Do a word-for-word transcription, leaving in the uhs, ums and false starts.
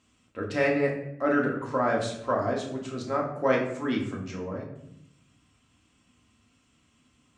D'Artagnan uttered a cry of surprise, which was not quite free from joy.